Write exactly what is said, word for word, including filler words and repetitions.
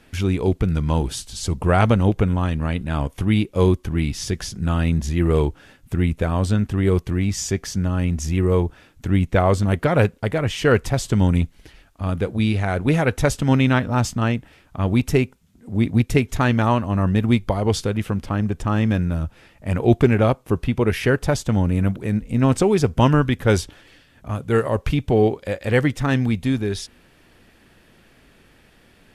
usually open the most. So grab an open line right now, three oh three, six nine zero, three thousand, three oh three, six nine zero, three thousand. I gotta, I gotta share a testimony uh, that we had. We had a testimony night last night. Uh, we take we we take time out on our midweek Bible study from time to time and uh, and open it up for people to share testimony. And and you know, it's always a bummer because uh, there are people at every time we do this.